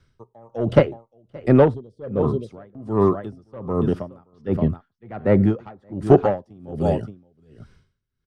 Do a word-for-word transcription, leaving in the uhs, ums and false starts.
are okay. And those are the suburbs, right? Hoover is a suburb, if I'm not mistaken. They got that good high school football team over there.